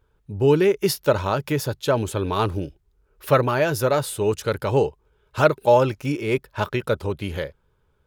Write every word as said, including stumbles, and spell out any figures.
بولے اس طرح کہ سچا مسلمان ہوں۔ فرمایا ذرا سوچ کر کہو، ہر قول کی ایک حقیقت ہوتی ہے۔